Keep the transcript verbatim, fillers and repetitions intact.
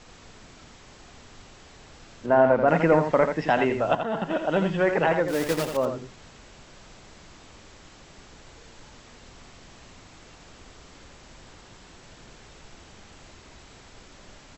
لا انا بقى كده ما اتفرجتش عليه بقى. انا مش فاكر حاجه زي كده خالص.